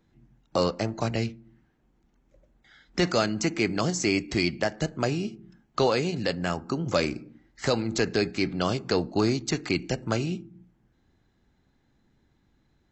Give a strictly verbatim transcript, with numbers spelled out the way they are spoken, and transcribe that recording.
Ờ em qua đây. Thế còn chưa kịp nói gì Thủy đã tắt máy. Cô ấy lần nào cũng vậy, không cho tôi kịp nói câu cuối trước khi tắt máy.